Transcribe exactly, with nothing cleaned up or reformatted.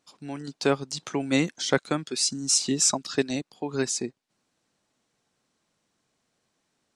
Moniteur diplômé, chacun peut s'initier, s'entraîner, progresser.